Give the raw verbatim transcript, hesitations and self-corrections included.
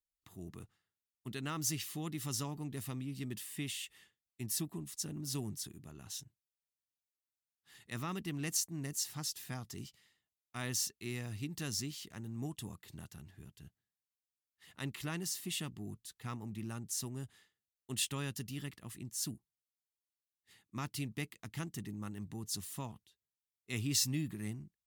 Probe, und er nahm sich vor, die Versorgung der Familie mit Fisch in Zukunft seinem Sohn zu überlassen. Er war mit dem letzten Netz fast fertig, als er hinter sich einen Motor knattern hörte. Ein kleines Fischerboot kam um die Landzunge und steuerte direkt auf ihn zu. Martin Beck erkannte den Mann im Boot sofort. Er hieß Nygren